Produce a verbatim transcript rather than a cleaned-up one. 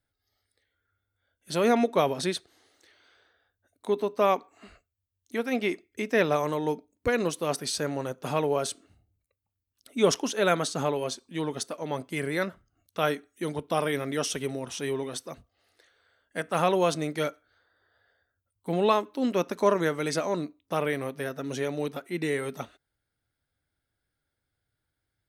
Ja se on ihan mukavaa. Siis kun tota, jotenkin itsellä on ollut pennusta asti semmoinen, että haluaisi, joskus elämässä haluaisi julkaista oman kirjan tai jonkun tarinan jossakin muodossa julkaista. Että haluaisi niinkö, kun mulla tuntuu, että korvien välissä on tarinoita ja tämmöisiä muita ideoita,